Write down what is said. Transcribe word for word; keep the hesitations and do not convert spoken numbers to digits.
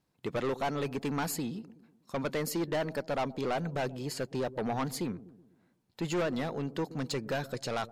Diperlukan legitimasi, kompetensi, dan keterampilan bagi setiap pemohon SIM. Tujuannya untuk mencegah kecelakaan